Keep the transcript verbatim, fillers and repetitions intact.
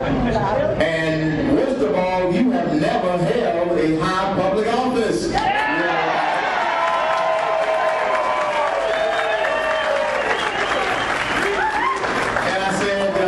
And worst of all, you have never held a high public office.